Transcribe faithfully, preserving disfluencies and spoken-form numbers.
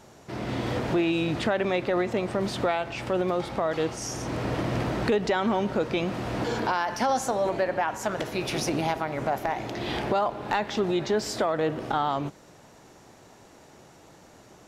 We try to make everything from scratch for the most part. It's good down-home cooking. Uh, tell us a little bit about some of the features that you have on your buffet. Well, actually, we just started. Um,